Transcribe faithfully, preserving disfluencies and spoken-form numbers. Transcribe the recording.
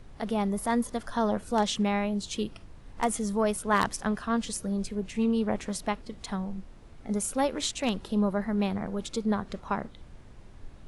Again the sensitive color flushed Marian's cheek, as his voice lapsed unconsciously into a dreamy retrospective tone, and a slight restraint came over her manner which did not depart.